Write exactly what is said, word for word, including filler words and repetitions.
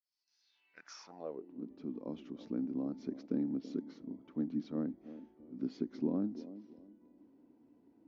It's similar with, with, to the Austral Slender line sixteen with six, or twenty, sorry, with the six lines.